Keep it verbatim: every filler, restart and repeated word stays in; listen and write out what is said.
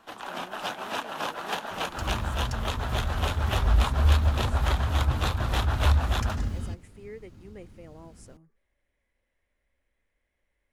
As I fear that you may fail also.